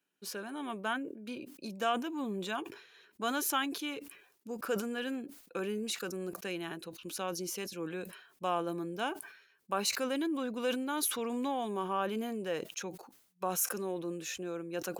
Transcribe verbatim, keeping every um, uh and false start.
seven ama ben bir iddiada bulunacağım. Bana sanki bu kadınların öğrenilmiş kadınlıkta yine yani toplumsal cinsiyet rolü bağlamında başkalarının duygularından sorumlu olma halinin de çok baskın olduğunu düşünüyorum yatak